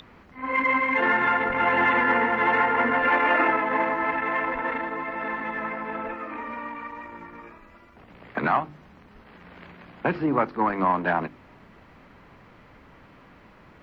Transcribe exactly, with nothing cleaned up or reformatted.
And now, let's see what's going on down at